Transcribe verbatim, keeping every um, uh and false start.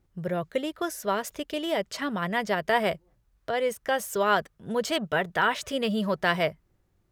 Broccoli को स्वास्थ्य के लिए अच्छा माना जाता है पर इसका स्वाद मुझे बर्दाश्त ही नहीं होता है।